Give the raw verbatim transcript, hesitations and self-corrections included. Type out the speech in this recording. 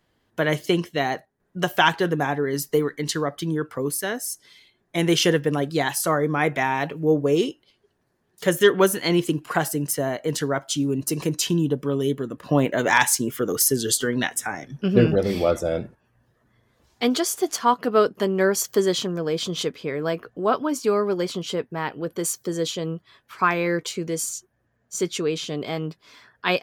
But I think that the fact of the matter is they were interrupting your process, and they should have been like, yeah, sorry, my bad. We'll wait. Because there wasn't anything pressing to interrupt you and to continue to belabor the point of asking you for those scissors during that time. Mm-hmm. There really wasn't. And just to talk about the nurse-physician relationship here, like, what was your relationship, Matt, with this physician prior to this situation? And I,